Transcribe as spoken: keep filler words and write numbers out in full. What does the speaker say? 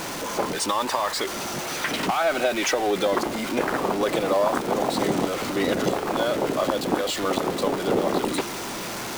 It's non-toxic. I haven't had any trouble with dogs eating it or licking it off. They don't seem to be interested in that. I've had some customers that have told me their dogs